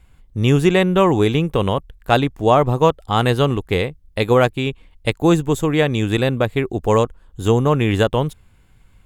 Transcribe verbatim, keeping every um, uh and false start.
নিউজিলেণ্ডৰ ৱেলিংটনত কালি পুৱাৰ ভাগত আন এজন লোকে এগৰাকী একৈশ বছৰীয়া নিউজিলেণ্ডবাসীৰ ওপৰত যৌন নিৰ্যাতন